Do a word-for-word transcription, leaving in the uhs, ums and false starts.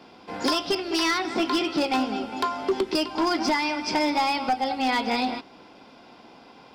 लेकिन मियार से गिर के नहीं कि कूद जाए उछल जाए बगल में आ जाए।